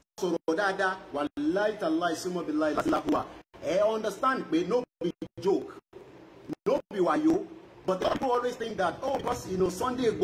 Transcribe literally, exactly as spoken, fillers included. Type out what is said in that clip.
sọ̀rọ̀ dáadáa wallahi tallahi simo billahi lahuwa ẹ understand pé no be joke no be wayo but people always think that oh because you know Sunday